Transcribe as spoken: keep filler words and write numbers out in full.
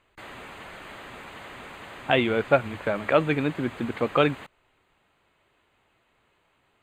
ايوه فاهمك فاهمك قصدك ان انت بت- بتفكري